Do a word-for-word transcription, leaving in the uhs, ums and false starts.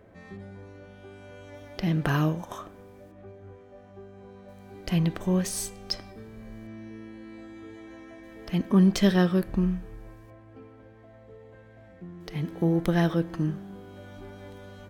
dein Bauch, deine Brust, dein unterer Rücken, dein oberer Rücken